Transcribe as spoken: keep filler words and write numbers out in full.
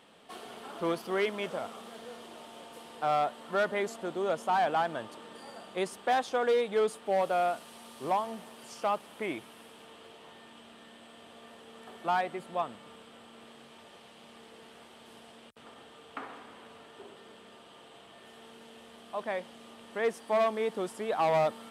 to three meters uh, vertex to do the side alignment. Especially used for the long shot peak, like this one. Okay, please follow me to see our